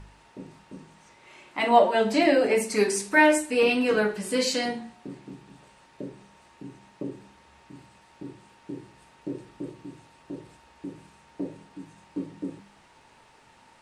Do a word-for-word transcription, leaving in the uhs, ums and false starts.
And what we'll do is to express the angular position